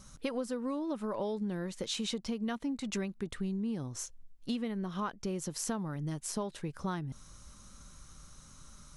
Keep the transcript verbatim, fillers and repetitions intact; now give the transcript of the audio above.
It was a rule of her old nurse that she should take nothing to drink between meals, even in the hot days of summer in that sultry climate.